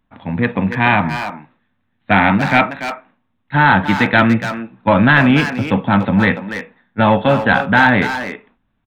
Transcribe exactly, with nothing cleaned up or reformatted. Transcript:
ของเพศตรงข้ามสามนะครับถ้ากิจกรรมก่อนหน้านี้ประสบความสำเร็จเราก็จะได้